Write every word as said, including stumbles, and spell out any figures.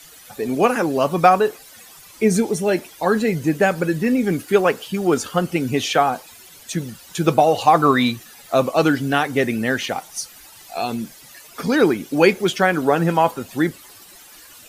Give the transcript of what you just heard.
And what I love about it is it was like R J did that, but it didn't even feel like he was hunting his shot to to the ball hoggery of others not getting their shots. Um, clearly, Wake was trying to run him off the three